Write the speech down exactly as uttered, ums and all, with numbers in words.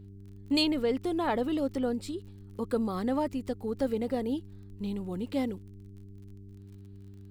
నేను వెళ్తున్న అడవి లోతులోంచి ఒక మానవాతీత కూత వినగానే నేను వణికాను.